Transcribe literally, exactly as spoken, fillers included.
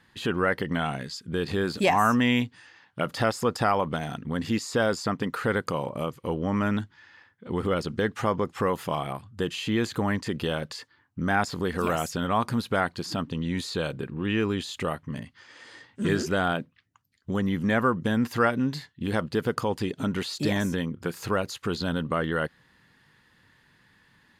should recognize that his yes. army of Tesla Taliban, when he says something critical of a woman who has a big public profile, that she is going to get massively harassed. Yes. And it all comes back to something you said that really struck me, mm-hmm. is that when you've never been threatened, you have difficulty understanding yes. the threats presented by your